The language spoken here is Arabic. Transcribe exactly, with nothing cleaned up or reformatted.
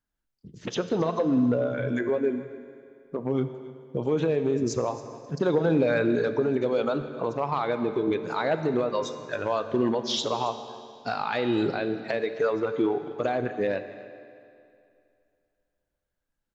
شفت النهارده ال- الاجوان ال- ما فيهوش ما فيهوش اي ميزه الصراحه. شفت الاجوان ال- الاجوان اللي جابه يامال، انا صراحه عجبني الجون جدا، عجبني الواد اصلا يعني، هو طول الماتش صراحه آه، عيل عيل حارق كده وذكي ولاعب الريال.